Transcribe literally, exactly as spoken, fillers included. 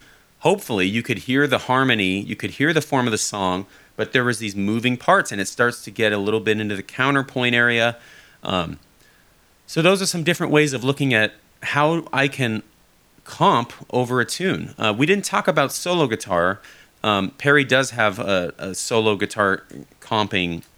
hopefully you could hear the harmony, you could hear the form of the song, but there was these moving parts, and it starts to get a little bit into the counterpoint area. Um, so those are some different ways of looking at how I can comp over a tune. Uh, we didn't talk about solo guitar. Um, Perry does have a, a solo guitar comping